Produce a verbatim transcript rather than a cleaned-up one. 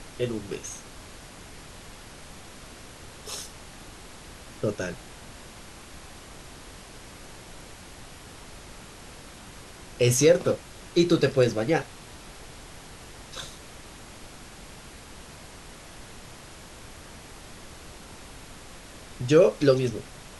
en un mes. Total. Es cierto. Y tú te puedes bañar. Yo lo mismo.